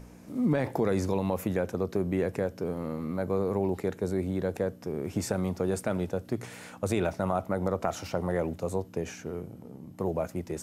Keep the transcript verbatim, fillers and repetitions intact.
Mekkora izgalommal figyelted a többieket, meg a róluk érkező híreket, hiszen, mint ahogy ezt említettük, az élet nem állt meg, mert a társaság meg elutazott, és próbált vitéz